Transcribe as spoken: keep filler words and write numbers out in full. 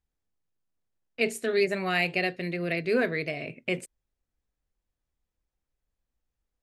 It's the reason why I get up and do what I do every day. It's